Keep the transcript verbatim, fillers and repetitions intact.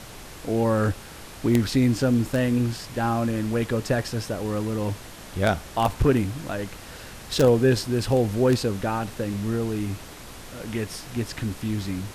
or we've seen some things down in Waco, Texas that were a little yeah off-putting. Like, so this this whole voice of God thing really uh, gets gets confusing.